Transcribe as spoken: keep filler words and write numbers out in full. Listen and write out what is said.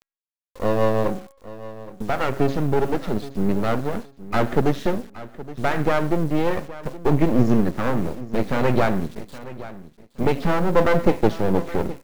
Ee, ben arkadaşım Bora'da çalıştım yıllarca. Arkadaşım, ben geldim diye o gün izinli, tamam mı? Mekana gelmeyecek. Mekanı da ben tek başıma bakıyorum.